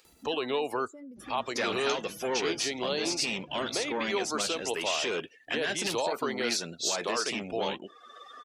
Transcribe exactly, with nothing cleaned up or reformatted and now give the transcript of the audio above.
pulling over, hopping down the hood, the forwards changing lanes. This team aren't scoring as much as they should, and that's an important reason why this team won't.